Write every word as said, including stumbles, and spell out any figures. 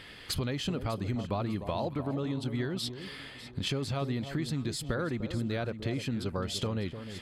explanation of how the human body evolved over millions of years, and shows how the increasing disparity between the adaptations of our Stone Age